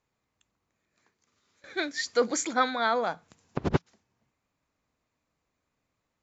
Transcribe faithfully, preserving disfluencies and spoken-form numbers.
чтобы сломала